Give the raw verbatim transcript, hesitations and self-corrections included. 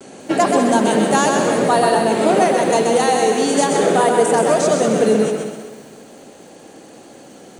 Fundamental para la mejora de la calidad de vida, para el desarrollo de emprendimiento.